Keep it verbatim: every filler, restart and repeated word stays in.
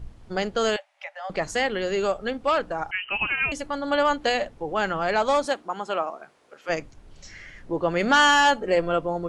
momento de que tengo que hacerlo. Yo digo, no importa, como hice cuando me levanté, pues bueno, era doce, vamos a hacerlo ahora. Perfecto. Busco mi mat, me lo pongo muy